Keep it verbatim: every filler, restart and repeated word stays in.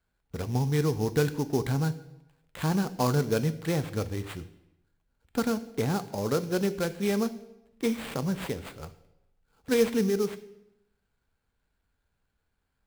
र म मेरो होटलको कोठामा खाना अर्डर गर्ने प्रयास गर्दैछु, तर त्यहाँ अर्डर गर्ने प्रक्रियामा केही समस्या छ र यसले मेरो